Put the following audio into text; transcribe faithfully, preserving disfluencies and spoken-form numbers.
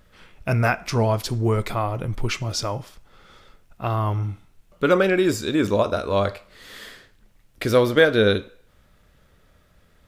and that drive to work hard and push myself. Um, but I mean, it is, it is like that. Like, cause I was about to,